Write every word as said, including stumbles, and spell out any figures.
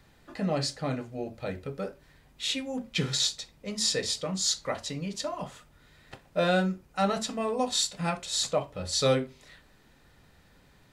A nice kind of wallpaper, but she will just insist on scratching it off. Um, and at I'm lost how to stop her. So